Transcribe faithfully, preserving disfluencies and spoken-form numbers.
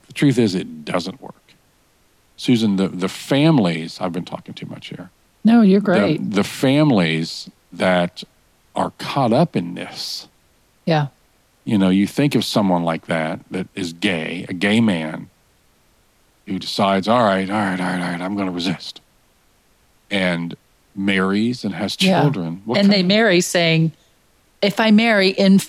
The truth is it doesn't work. Susan, the, the families, I've been talking too much here. No, you're great. The, the families that are caught up in this. Yeah. You know, you think of someone like that, that is gay, a gay man, who decides, all right, all right, all right, all right, I'm going to resist. And marries and has children. Yeah. What and they of- marry saying, if I marry in